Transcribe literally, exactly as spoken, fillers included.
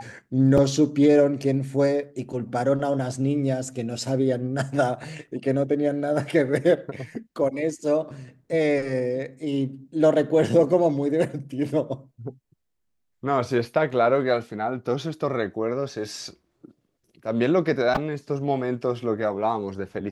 no supieron quién fue y culparon a unas niñas que no sabían nada y que no tenían nada que ver con eso. Eh, y lo recuerdo como muy divertido. No, sí, está claro que al final todos estos recuerdos es también lo que te dan estos momentos, lo que hablábamos de felicidad.